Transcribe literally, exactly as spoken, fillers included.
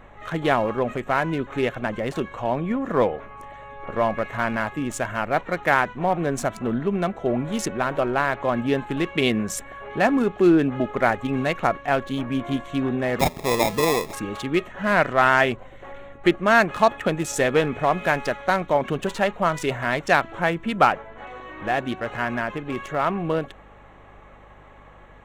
เขย่าโรงไฟฟ้านิวเคลียร์ขนาดใหญ่ที่สุดของยุโรปรองประธานาธิบดีสหรัฐประกาศมอบเงินสนับสนุนลุ่มน้ำโขงยี่สิบล้านดอลลาร์ก่อนเยือนฟิลิปปินส์และมือปืนบุกกราดยิงไนท์คลับ แอล จี บี ที คิว ในรัฐโคโลราโดเสียชีวิตห้ารายปิดม่าน คอป ยี่สิบเจ็ด พร้อมการจัดตั้งกองทุนชดใช้ความเสียหายจากภัยพิบัติและอดีตประธานาธิบดีทรัมป์เมิน